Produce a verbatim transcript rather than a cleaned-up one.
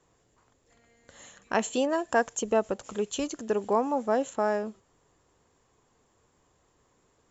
афина как тебя подключить к другому вай фаю